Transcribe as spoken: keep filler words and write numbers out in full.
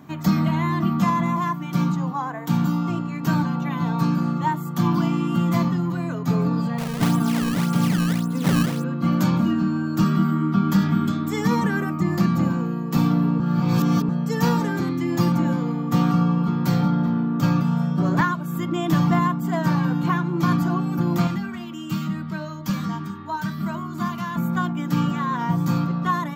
Hit you down, you got a half an inch of water. Think you're gonna drown. That's the way that the world goes round. Well, I was sitting in a bathtub, counting my toes, and when the radiator broke and the water froze, I got stuck in the ice. I thought I